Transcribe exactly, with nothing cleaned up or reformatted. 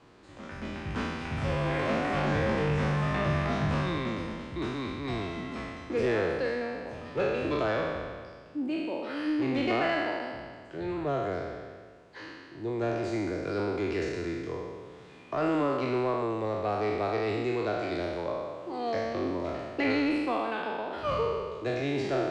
예. 뭔가요? Hindi po. Hindi pa lang po. Tuwing umaga, nung nagising ka, alam mo gigest ka dito, ano mga ginawa mong mga bagay-bagay na hindi mo dati ginagawa? Oo. Kahit mga... Naglinis po ako na po. Naglinis lang?